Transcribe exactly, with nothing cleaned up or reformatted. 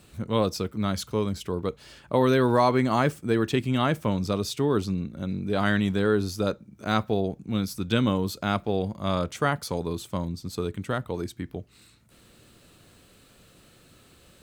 well, it's a nice clothing store, but or they were robbing iPhone, they were taking iPhones out of stores, and, and the irony there is that Apple, when it's the demos, Apple uh, tracks all those phones, and so they can track all these people.